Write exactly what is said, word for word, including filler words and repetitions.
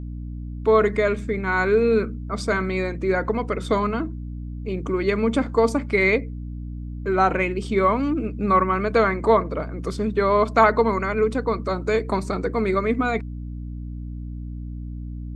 porque al final, o sea, mi identidad como persona incluye muchas cosas que la religión normalmente va en contra. Entonces yo estaba como en una lucha constante, constante conmigo misma de